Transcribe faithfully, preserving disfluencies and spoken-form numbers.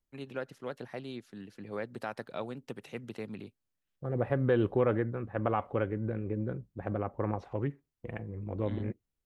لي دلوقتي في الوقت الحالي في ال... في الهوايات بتاعتك، او انت بتحب تعمل ايه؟ انا بحب الكوره جدا، بحب العب كوره جدا جدا، بحب العب كوره مع اصحابي. يعني الموضوع امم.